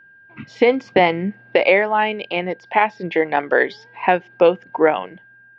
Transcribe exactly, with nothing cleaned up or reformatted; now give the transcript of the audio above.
Since then, the airline and its passenger numbers have both grown.